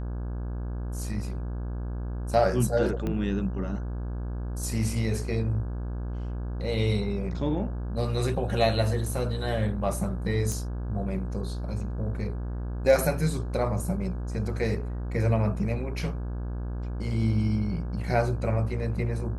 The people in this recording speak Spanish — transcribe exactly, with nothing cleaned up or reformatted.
Sí, sí. ¿Sabes? Uy, ¿Sabes? pero como media temporada. Sí, sí, es que eh, ¿Cómo? no, no sé, como que la, la serie está llena de bastantes momentos, así como que de bastantes subtramas también. Siento que, que se la mantiene mucho y, y cada subtrama tiene, tiene su